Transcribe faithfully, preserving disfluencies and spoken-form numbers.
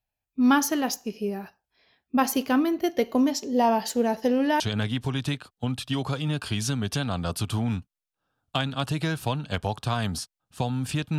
Más elasticidad. Básicamente te comes la basura celular. Energiepolitik und die Ukraine-Krise miteinander zu tun. Ein Artikel von Epoch Times vom vierten